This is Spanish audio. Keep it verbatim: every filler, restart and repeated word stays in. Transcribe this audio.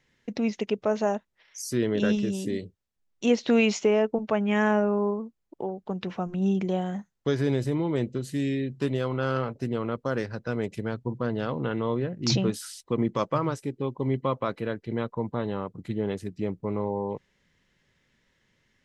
que tuviste que pasar Sí, mira que y, sí. y estuviste acompañado o con tu familia. Pues en ese momento sí tenía una, tenía una pareja también que me acompañaba, una novia, y Sí, pues con mi papá, más que todo con mi papá, que era el que me acompañaba, porque yo en ese tiempo no,